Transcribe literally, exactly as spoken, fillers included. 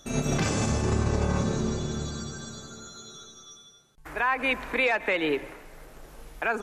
Dragi prijatelji,